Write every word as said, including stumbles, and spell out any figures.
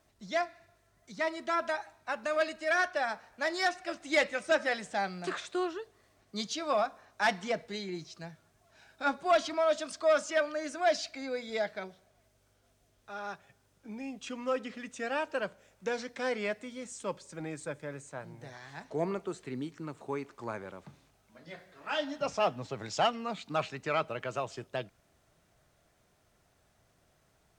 Я, я недавно одного литератора на Невском встретил, Софья Александровна. Так что же? Ничего, одет прилично. Впрочем, он очень скоро сел на извозчика и уехал. А нынче у многих литераторов даже кареты есть собственные, Софья Александровна. Да. В комнату стремительно входит Клаверов. Мне крайне досадно, Софья Александровна, что наш литератор оказался так